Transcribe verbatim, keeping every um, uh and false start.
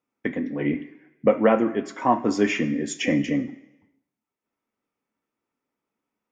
significantly, but rather its composition is changing.